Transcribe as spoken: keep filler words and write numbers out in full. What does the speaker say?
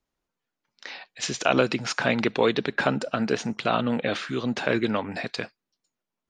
Es ist allerdings kein Gebäude bekannt, an dessen Planung er führend teilgenommen hätte.